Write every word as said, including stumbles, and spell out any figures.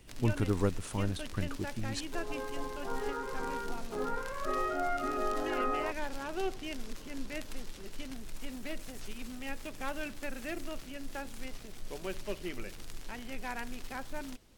One could have read the finest print with ease. cien veces, cien veces y me ha tocado el perder doscientas veces. ¿Cómo es posible? Al llegar a mi casa